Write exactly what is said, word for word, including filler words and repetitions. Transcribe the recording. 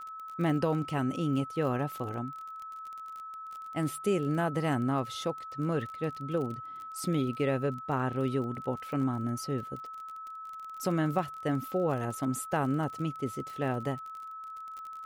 men de kan inget göra för dem. En stillnad ränna av tjockt mörkrött blod smyger över barr och jord bort från mannens huvud. Som en vattenfåra som stannat mitt i sitt flöde.